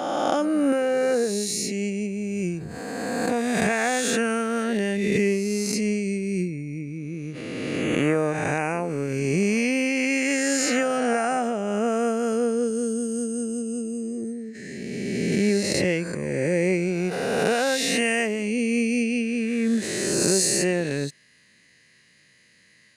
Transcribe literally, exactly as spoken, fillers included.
mercy, compassion, and pity. Your power is your love. You take away the shame, the sinners.